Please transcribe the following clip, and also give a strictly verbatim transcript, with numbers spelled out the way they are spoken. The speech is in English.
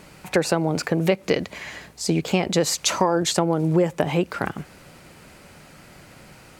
after someone's convicted. So you can't just charge someone with a hate crime.